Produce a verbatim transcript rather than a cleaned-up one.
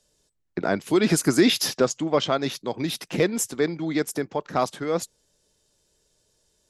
in ein fröhliches Gesicht, das du wahrscheinlich noch nicht kennst, wenn du jetzt den Podcast hörst.